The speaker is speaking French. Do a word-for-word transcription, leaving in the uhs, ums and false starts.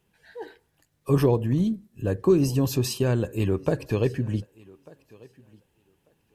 Aujourd'hui, la cohésion sociale et le pacte républicain